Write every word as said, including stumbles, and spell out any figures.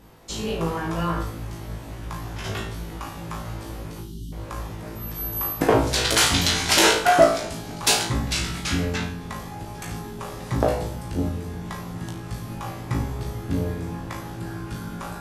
cheating while I'm gone.